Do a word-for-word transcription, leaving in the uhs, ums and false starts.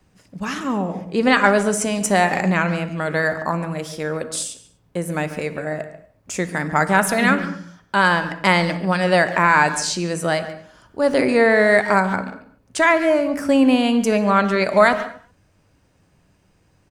Wow. Even I was listening to Anatomy of Murder on the way here, which is my favorite true crime podcast right now. Mm-hmm. Um, and one of their ads, she was like, whether you're um, driving, cleaning, doing laundry, or at